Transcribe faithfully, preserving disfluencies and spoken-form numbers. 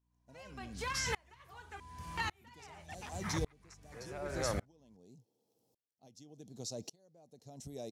Vagina. That's what the I, I deal with this. I deal with this willingly. I deal with it because I care about the country. I